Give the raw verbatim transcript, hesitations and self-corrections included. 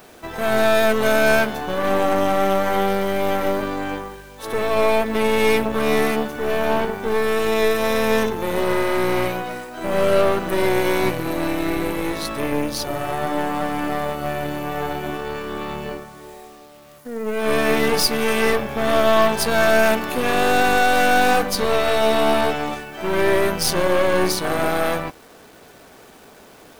Helen far, stormy wind fulfilling only his desire. Praise him, palms and cattle, princes and